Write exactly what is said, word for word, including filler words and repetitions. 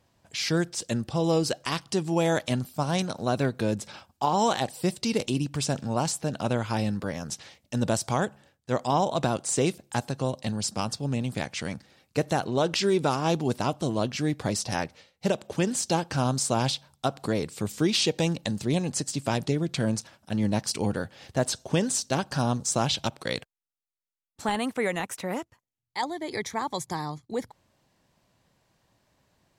Shirts and polos, activewear, and fine leather goods, all at fifty to eighty percent less than other high-end brands. And the best part? They're all about safe, ethical, and responsible manufacturing. Get that luxury vibe without the luxury price tag. Hit up quince.com slash upgrade for free shipping and three sixty-five day returns on your next order. That's quince.com slash upgrade. Planning for your next trip? Elevate your travel style with